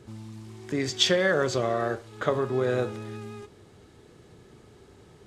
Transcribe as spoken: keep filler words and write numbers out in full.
These chairs are covered with